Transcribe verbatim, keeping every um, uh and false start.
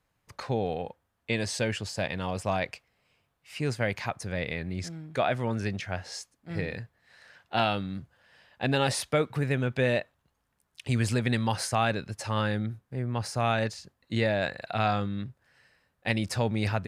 court in a social setting, I was like, feels very captivating. He's mm. got everyone's interest mm. here. Um, and then I spoke with him a bit. He was living in Moss Side at the time, maybe Moss Side. Yeah. Um, and he told me he had